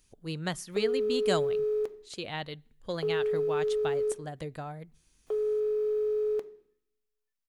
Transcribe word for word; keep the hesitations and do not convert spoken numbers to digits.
We must really be going, she added, pulling out her watch by its leather guard.